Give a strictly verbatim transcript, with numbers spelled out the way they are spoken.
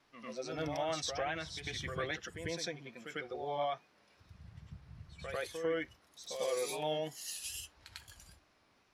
There's an inline strainer, especially for electric fencing. You can thread the wire straight through, slide it along.